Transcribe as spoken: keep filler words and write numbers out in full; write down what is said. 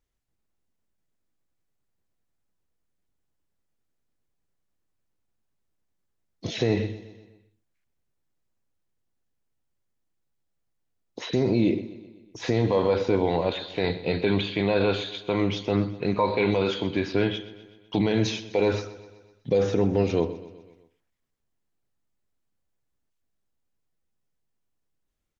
Sim, sim, e sim, pá, vai ser bom, acho que sim. Em termos de finais, acho que estamos tanto em qualquer uma das competições, pelo menos parece que vai ser um bom jogo.